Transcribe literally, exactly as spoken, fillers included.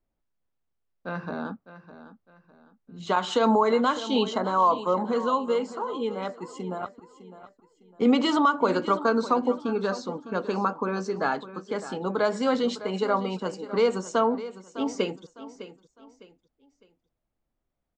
Aham. Já chamou ele na chincha, né? Ó, vamos resolver isso aí, né? Porque senão. E me diz uma coisa, trocando só um pouquinho de assunto, que eu tenho uma curiosidade, porque assim, no Brasil a gente tem geralmente as empresas são em centros.